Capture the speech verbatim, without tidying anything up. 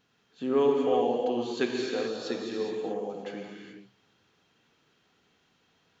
zero four two six seven six zero four one three.